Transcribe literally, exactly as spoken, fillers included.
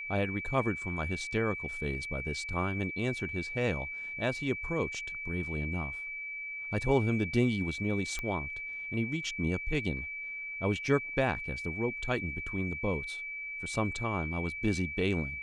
I had recovered from my hysterical phase by this time and answered his hail as he approached, bravely enough. I told him the dinghy was nearly swamped, and he reached me a piggin. I was jerked back as the rope tightened between the boats. For some time I was busy bailing,